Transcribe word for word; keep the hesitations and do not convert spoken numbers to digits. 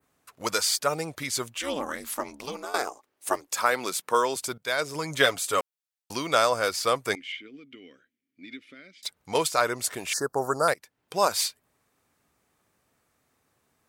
with a stunning piece of jewelry from Blue Nile. From timeless pearls to dazzling gemstones, Blue Nile has something she'll adore. Need it fast? Most items can ship overnight. Plus,